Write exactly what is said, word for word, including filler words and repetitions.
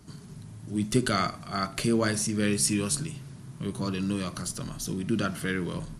we take our, our K Y C very seriously. We call it Know Your Customer. So we do that very well.